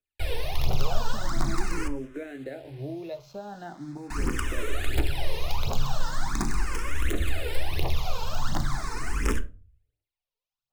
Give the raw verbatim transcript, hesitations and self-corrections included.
Watu wa Uganda hula sana mboga ya